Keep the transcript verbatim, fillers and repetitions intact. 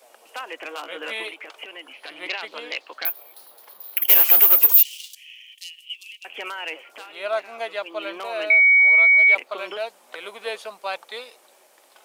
Tale, tra l'altro, della pubblicazione di Stalingrado all'epoca era stato proprio questo. Si voleva chiamare Stalingrado, quindi il nome. Telugudesam Party